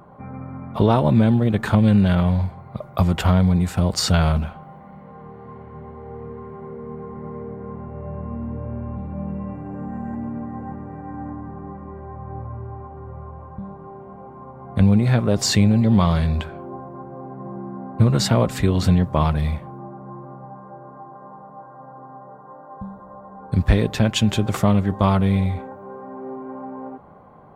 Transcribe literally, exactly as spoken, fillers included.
Allow a memory to come in now of a time when you felt sad. And when you have that scene in your mind, notice how it feels in your body. And pay attention to the front of your body,